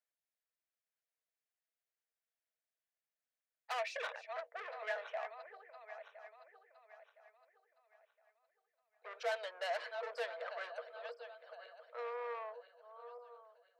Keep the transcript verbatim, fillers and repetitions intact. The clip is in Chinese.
哦，是吗？不不是不让调，有专门的工作人员或者怎么样？嗯。